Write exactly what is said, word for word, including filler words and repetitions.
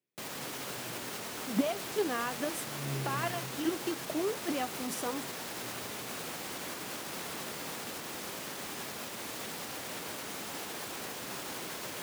destinadas para aquilo que cumpre a função.